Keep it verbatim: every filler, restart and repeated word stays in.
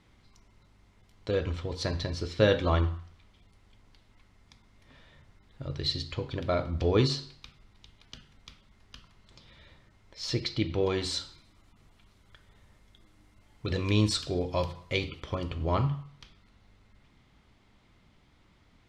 third and fourth sentence, the third line. Oh, this is talking about boys. sixty boys with a mean score of eight point one.